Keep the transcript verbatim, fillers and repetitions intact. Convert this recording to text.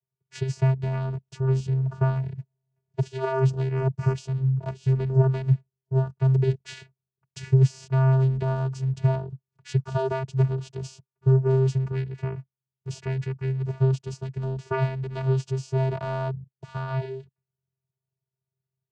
She sat down to resume crying. A few hours later, a person, a human woman, walked on the beach. Two snarling dogs in tow. She called out to the hostess, who rose and greeted her. The stranger greeted the hostess like an old friend, and the hostess said, uh, hi.